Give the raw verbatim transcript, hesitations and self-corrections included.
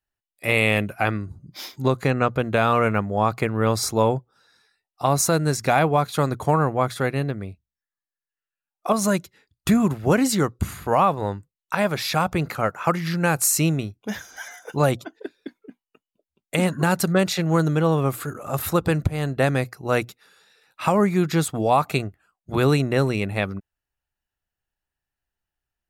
and I'm looking up and down, and I'm walking real slow. All of a sudden, this guy walks around the corner and walks right into me. I was like, dude, what is your problem? I have a shopping cart. How did you not see me? Like, and not to mention, we're in the middle of a, a flipping pandemic. Like, how are you just walking willy-nilly and having